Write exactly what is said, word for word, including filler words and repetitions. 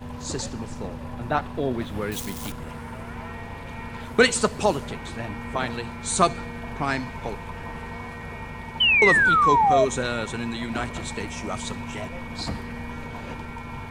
system of thought, and that always worries me deeply. But it's the politics then, finally, subprime politics. Full of eco-posers, and in the United States you have some gems.